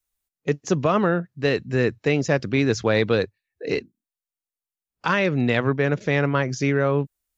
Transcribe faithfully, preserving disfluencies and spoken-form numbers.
it's a bummer that, that things have to be this way, but it, I have never been a fan of Mike Zero.